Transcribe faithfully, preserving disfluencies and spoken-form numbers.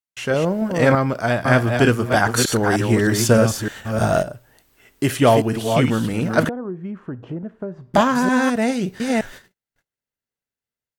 show, and I'm, I, I have a bit of a backstory here, so uh, if y'all would humor me, I've got a review for Jennifer's Body. Yeah.